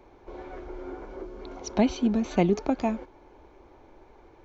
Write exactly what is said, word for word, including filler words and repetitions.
спасибо салют пока